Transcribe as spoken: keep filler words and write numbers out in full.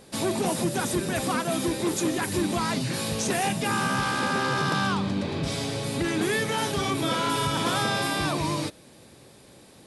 O corpo tá se preparando pro dia que vai chegar. Me livra do mal.